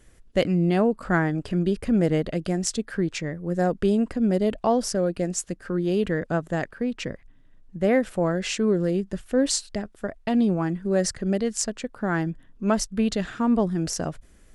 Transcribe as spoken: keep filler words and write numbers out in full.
that no crime can be committed against a creature without being committed also against the creator of that creature. Therefore, surely, the first step for anyone who has committed such a crime must be to humble himself